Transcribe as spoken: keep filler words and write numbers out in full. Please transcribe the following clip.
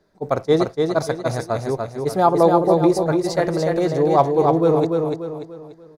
को परचेज कर सकते हैं साथियों। इसमें आप लोगों को बीस पच्चीस सेट मिलेंगे जो आपको